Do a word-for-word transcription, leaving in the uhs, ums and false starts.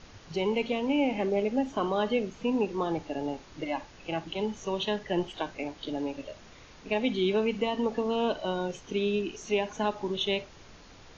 Gender කියන්නේ හැම වෙලෙම සමාජය විසින් නිර්මාණය කරන දෙයක්. ඒ කියන්නේ අපි කියන්නේ සෝෂල් කන්ස්ට්‍රක්ට් එකක් කියලා මේකට. ඒ කියන්නේ අපි ජීව විද්‍යාත්මකව ස්ත්‍රී ස්ත්‍රියක් සහ පුරුෂයෙක්